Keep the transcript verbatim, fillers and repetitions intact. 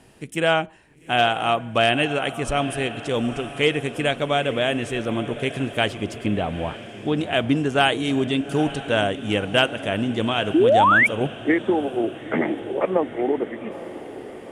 ka kira a bayanai da ake samu sai ka cewa mutum kai da ka kira ka bada bayani sai zaman to kai kanka ka shiga cikin damuwa. Wani abin da za a iya yi wajen kyautata yarda tsakanin jama'a da kuma jami'an tsaro? Eh to wannan tsoro da kake